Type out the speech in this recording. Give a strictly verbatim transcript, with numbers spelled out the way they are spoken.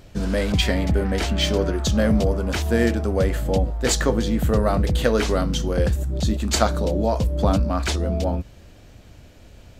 in the main chamber, making sure that it's no more than a third of the way full. This covers you for around a kilogram's worth, so you can tackle a lot of plant matter in one.